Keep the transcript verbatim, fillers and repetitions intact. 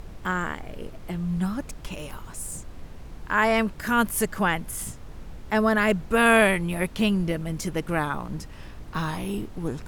I am not chaos. I am consequence. And when I burn your kingdom into the ground, I will